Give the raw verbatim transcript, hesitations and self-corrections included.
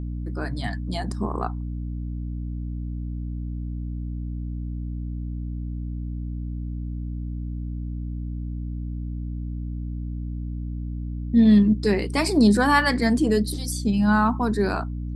这个年年头了。嗯，对，但是你说它的整体的剧情啊，或者